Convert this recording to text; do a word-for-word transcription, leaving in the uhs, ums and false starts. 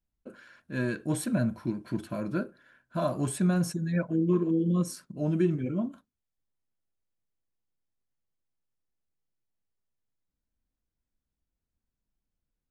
E, Osimhen kur, kurtardı. Ha, Osimhen seneye olur olmaz onu bilmiyorum ama